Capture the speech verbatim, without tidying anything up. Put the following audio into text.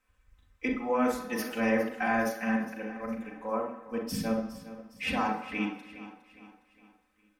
It was described as an electronic record with some sharp teeth.